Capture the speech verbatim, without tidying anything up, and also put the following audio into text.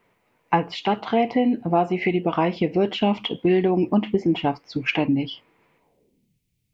Als Stadträtin war sie für die Bereiche Wirtschaft, Bildung und Wissenschaft zuständig.